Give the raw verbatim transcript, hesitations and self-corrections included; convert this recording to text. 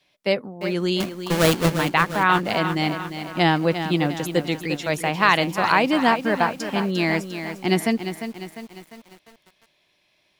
fit really, really great with my background and then um, with, you know, just the degree choice I had. And so I did that for about ten years. And essentially,